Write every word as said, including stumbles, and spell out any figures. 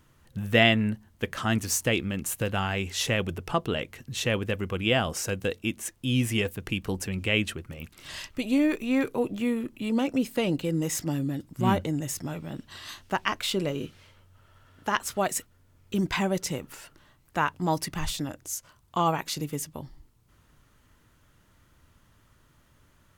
then the kinds of statements that I share with the public, share with everybody else, so that it's easier for people to engage with me. But you you you you make me think in this moment, right mm. in this moment, that actually that's why it's imperative that multi-passionates are actually visible.